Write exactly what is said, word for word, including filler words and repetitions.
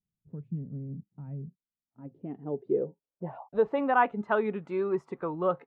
fortunately, I I can't help you. No. The thing that I can tell you to do is to go look